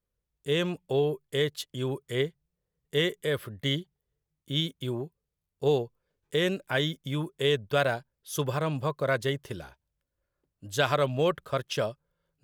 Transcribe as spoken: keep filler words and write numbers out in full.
M O H U A, A F D, E U O N I U A ଦ୍ୱାରା ଶୁଭାରମ୍ଭ କରାଯାଇଥିଲା, ଯାହାର ମୋଟ ଖର୍ଚ୍ଚ